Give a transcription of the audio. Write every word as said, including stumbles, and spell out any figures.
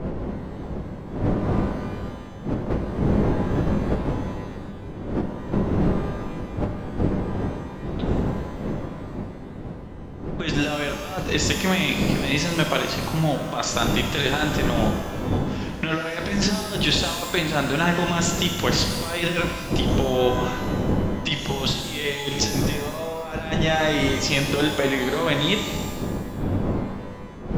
Pues la verdad, este que me, que me dices me parece como bastante interesante, no, no lo había pensado, yo estaba pensando en algo más tipo Spider, tipo, tipo si el sentido araña y siento el peligro venir.